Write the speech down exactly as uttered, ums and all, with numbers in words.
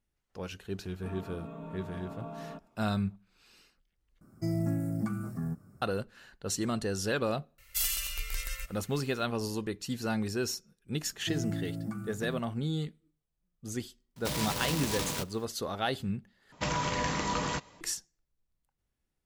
Deutsche Krebshilfe, Hilfe, Hilfe, Hilfe. Ähm, schade, dass jemand, der selber, und das muss ich jetzt einfach so subjektiv sagen, wie es ist, nichts geschissen kriegt, der selber noch nie sich dafür mal eingesetzt hat, sowas zu erreichen,